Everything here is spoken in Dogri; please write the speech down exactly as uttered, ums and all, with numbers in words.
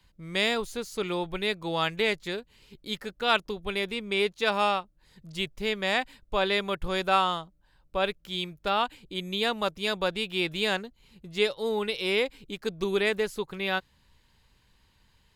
में उस सलोबने गुआंढै च इक घर तुप्पने दी मेदा च हा जित्थै में पले-मठोए दा आं, पर कीमतां इन्नियां मतियां बधी गेदियां न जे हून एह् इक दूरै दे सुखने आंगर...